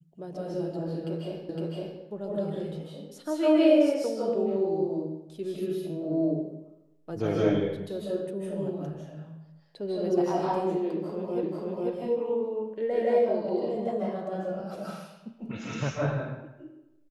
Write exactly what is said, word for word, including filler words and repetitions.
맞아요, 맞아요. 이게 이게 뭐라 그래야 되지? 사회 수동도 기를 수 있고 맞아요. 네. 진짜 좋은 것 같아요. 저도 그래서 아이들 그걸 해 그걸 해보려고 이제 생각 중이긴 하다가